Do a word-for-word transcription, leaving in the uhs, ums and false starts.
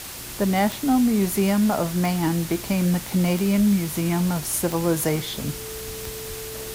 The National Museum of Man became the Canadian Museum of Civilization.